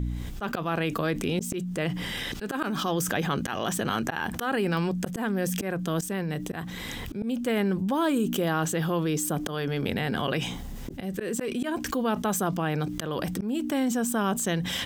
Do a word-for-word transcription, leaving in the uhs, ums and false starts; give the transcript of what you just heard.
takavarikoitiin sitten. No, tämä on hauska ihan tällaisenaan tämä tarina, mutta tämä myös kertoo sen, että miten vaikeaa se hovissa toimiminen oli. Että se jatkuva tasapainottelu, että miten sä saat sen